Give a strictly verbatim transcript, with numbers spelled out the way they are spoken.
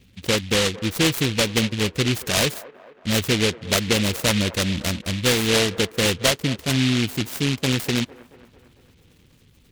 said the resources back then were pretty scarce. And I said that back then I sound like I'm, I'm, I'm very old, but uh, back in twenty sixteen, twenty seventeen,